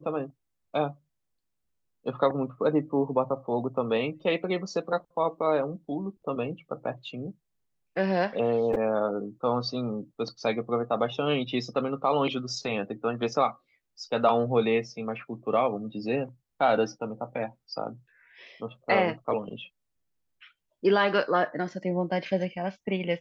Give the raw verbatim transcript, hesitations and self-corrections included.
também. É, eu ficava muito ali por Botafogo também, que aí pra ir você pra Copa é um pulo também, tipo, é pertinho. Aham. Então, assim, você consegue aproveitar bastante. Isso também não tá longe do centro. Então, às vezes, sei lá, você quer dar um rolê, assim, mais cultural, vamos dizer, cara, você também tá perto, sabe? Não fica, não É. fica longe. E lá, igual- lá- nossa, eu tenho vontade de fazer aquelas trilhas